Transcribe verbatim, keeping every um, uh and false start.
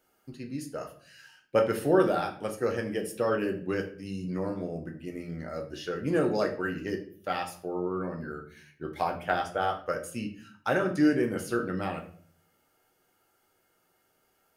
T V stuff. But before that, let's go ahead and get started with the normal beginning of the show. You know, like where you hit fast forward on your, your podcast app. But see, I don't do it in a certain amount of